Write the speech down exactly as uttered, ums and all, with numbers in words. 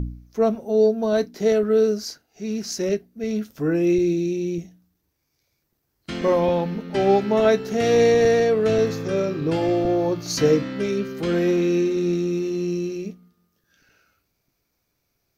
From all my terrors he set me free. From all my terrors the Lord set me free.